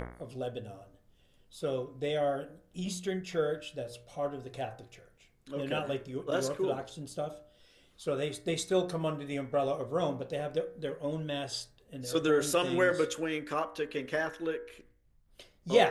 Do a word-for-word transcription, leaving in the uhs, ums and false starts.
of Lebanon. So they are an Eastern church that's part of the Catholic Church. Okay. They're not like the, well, the Orthodox cool. and stuff. So they they still come under the umbrella of Rome, but they have their, their own mass. And their so they're somewhere things. between Coptic and Catholic? Yeah.